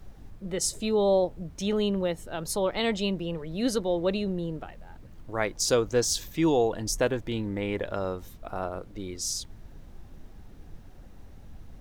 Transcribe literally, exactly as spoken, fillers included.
this fuel dealing with um, solar energy and being reusable. What do you mean by that? Right. So this fuel, instead of being made of uh, these